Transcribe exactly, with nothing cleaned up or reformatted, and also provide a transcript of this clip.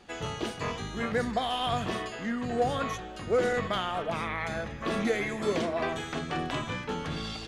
Remember, you once were my wife. Yeah, you were.